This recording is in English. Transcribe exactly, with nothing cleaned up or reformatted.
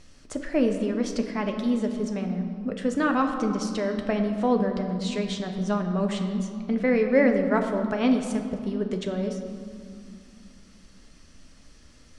to praise the aristocratic ease of his manner, which was not often disturbed by any vulgar demonstration of his own emotions, and very rarely ruffled by any sympathy with the joys